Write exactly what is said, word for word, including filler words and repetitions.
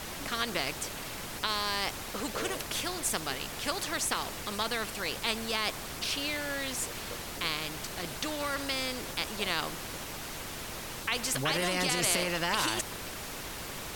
convict uh, who could have killed somebody, killed herself, a mother of three, and yet cheers and adornment, and, you know, I just, what I don't get it. What did Angie say to that? He,